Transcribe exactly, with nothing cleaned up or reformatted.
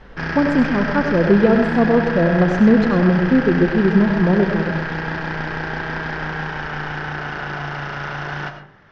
Once in Calcutta, the young subaltern lost no time in proving that he was not a Mollycoddle.